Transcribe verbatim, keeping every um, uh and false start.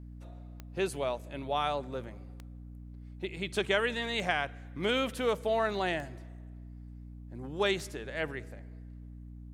his wealth in wild living. He, he took everything that he had, moved to a foreign land, and wasted everything.